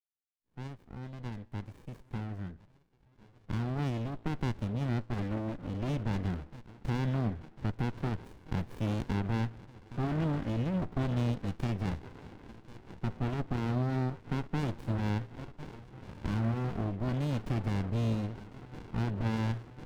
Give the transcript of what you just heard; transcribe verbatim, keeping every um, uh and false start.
five hundred thirty-six thousand. Àwọn ìlú pàtàkì mìíràn pẹ̀lú ìlú Ìbàdàn, Kánò, Port Harcourt àti Aba. Olú ìlú Èkó ní Ìkẹjà. Ọ̀pọ̀lọpọ̀ àwọn pápá ìtura, àwọn ògo ní Ìkẹjà bíi Aba,